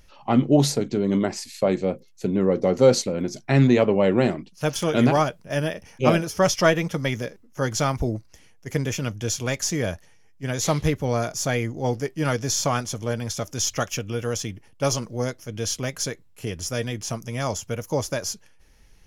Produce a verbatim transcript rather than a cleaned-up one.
I'm also doing a massive favour for neurodiverse learners and the other way around. That's absolutely and that, right. And it, yeah. I mean, it's frustrating to me that, for example, the condition of dyslexia, you know, some people uh, say, well, the, you know, this science of learning stuff, this structured literacy doesn't work for dyslexic kids. They need something else. But of course, that's